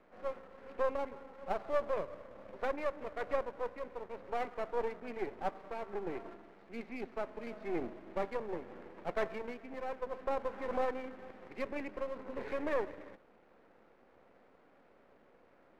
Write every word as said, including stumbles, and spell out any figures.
что нам особо заметно хотя бы по тем торжествам, которые были обставлены в связи с открытием военной академии Генерального штаба в Германии, где были провозглашены